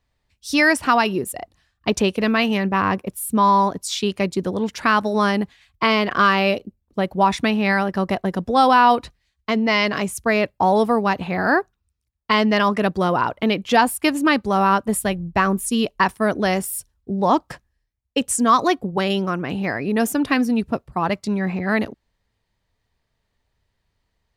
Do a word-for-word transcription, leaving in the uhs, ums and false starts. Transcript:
Here's how I use it. I take it in my handbag. It's small. It's chic. I do the little travel one and I like wash my hair. Like I'll get like a blowout and then I spray it all over wet hair and then I'll get a blowout. And it just gives my blowout this like bouncy, effortless look. It's not like weighing on my hair. You know, sometimes when you put product in your hair and it